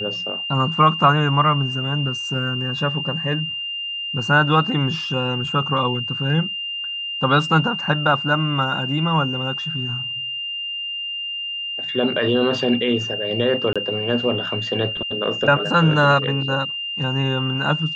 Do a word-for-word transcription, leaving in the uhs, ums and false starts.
الصراحة. انا اتفرجت عليه مره من زمان، بس يعني أنا شايفه كان حلو. بس انا دلوقتي مش مش فاكره قوي، انت فاهم. طب اصلا انت بتحب افلام قديمه ولا مالكش فيها؟ أفلام قديمة مثلا إيه، سبعينات ولا تمانينات ولا خمسينات، ولا قصدك لا على أفلام قديمة مثلا إيه من بالظبط؟ يعني من